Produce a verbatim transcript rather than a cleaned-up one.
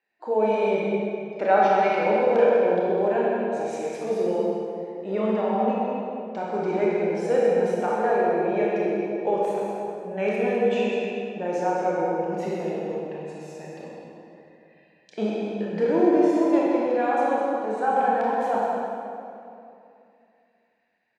koji traže neke odgovore, odgovoran za svjetsko zlo. I onda oni tako direktno u sebi nastavljaju ubijati oca, ne znajući da je zapravo Lucifer odgovoran za sve to. I drugi subjektivni razlog zabrane oca